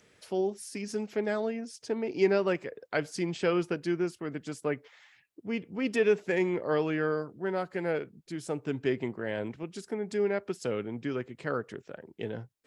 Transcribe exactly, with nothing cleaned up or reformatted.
full season finales to me. You know, like I've seen shows that do this where they're just like, we we did a thing earlier, we're not gonna do something big and grand, we're just gonna do an episode and do like a character thing, you know.